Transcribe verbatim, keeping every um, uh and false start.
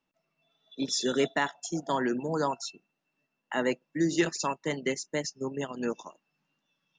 Ils se répartissent dans le monde entier, avec plusieurs centaines d'espèces nommées en Europe.